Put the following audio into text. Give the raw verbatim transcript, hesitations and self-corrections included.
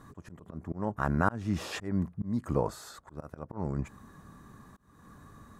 ottocentottantuno a Nagy Szemmiklós, scusate la pronuncia.